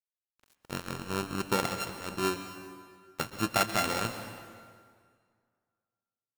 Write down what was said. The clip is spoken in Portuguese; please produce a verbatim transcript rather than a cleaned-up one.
de Itacaré.